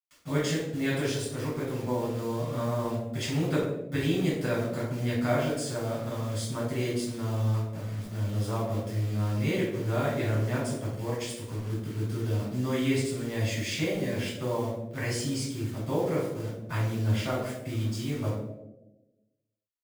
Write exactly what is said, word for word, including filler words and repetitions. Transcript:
Очень, я тоже скажу по этому поводу. А, Почему-то принято, как мне кажется, а, смотреть на, там, не знаю, на Запад и на Америку, да, и равняться по творчеству как будто бы туда. Но есть у меня ощущение, что российские фотографы, они на шаг впереди во